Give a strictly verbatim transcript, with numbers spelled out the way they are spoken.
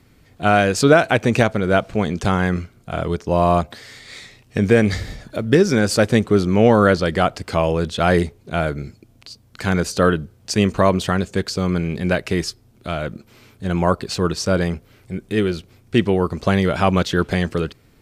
Uh, so that, I think, happened at that point in time uh, with law. And then a business, I think, was more as I got to college. I um, kind of started seeing problems, trying to fix them, and in that case, uh, in a market sort of setting. And it was people were complaining about how much you were paying for their